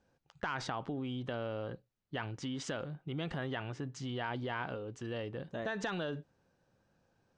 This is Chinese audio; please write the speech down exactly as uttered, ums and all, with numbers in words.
大小不一的养鸡舍，里面可能养的是鸡啊、鸭、鹅之类的，但这样的